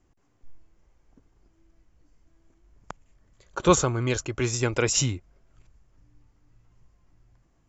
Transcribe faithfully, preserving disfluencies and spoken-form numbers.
кто самый мерзкий президент россии